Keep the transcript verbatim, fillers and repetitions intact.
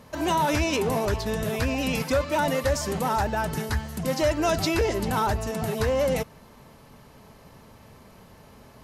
ናይዮት ኢትዮጵያን ደስ ባላት የጀግኖች እናት